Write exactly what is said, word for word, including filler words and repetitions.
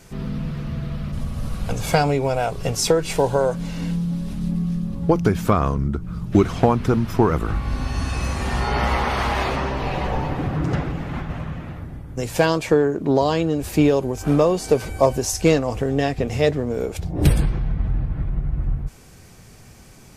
And the family went out and searched for her. What they found would haunt them forever. They found her lying in the field with most of, of the skin on her neck and head removed.